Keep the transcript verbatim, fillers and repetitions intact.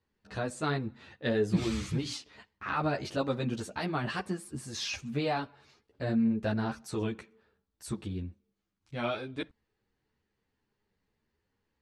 Kreis sein. Äh, so ist es nicht. Aber ich glaube, wenn du das einmal hattest, ist es schwer, ähm, danach zurückzugehen. Ja,